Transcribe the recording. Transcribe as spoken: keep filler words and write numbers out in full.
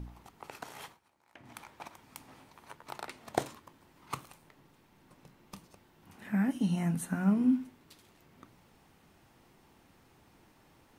Hi, handsome.